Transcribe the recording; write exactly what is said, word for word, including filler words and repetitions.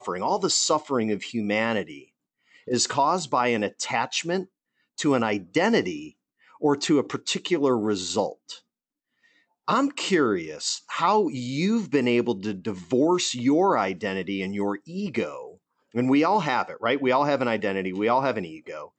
suffering, all the suffering of humanity is caused by an attachment to an identity or to a particular result. I'm curious how you've been able to divorce your identity and your ego. And we all have it, right? We all have an identity. We all have an ego.